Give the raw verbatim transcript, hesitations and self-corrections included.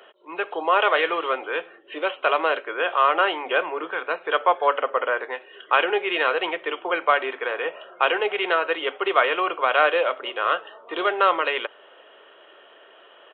இந்த குமார வயலூர் வந்து சிவஸ்தலமா இருக்குது. ஆனா இங்க முருகர் தான் சிறப்பா போற்றப்படுறாருங்க. அருணகிரிநாதர் இங்க திருப்புகழ் பாடி இருக்கிறாரு. அருணகிரிநாதர் எப்படி வயலூருக்கு வராரு அப்படின்னா, திருவண்ணாமலையில